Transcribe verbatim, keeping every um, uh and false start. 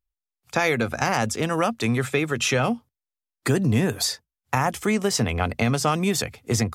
Tired of ads interrupting your favorite show? Good news. Ad-free listening on Amazon Music is included.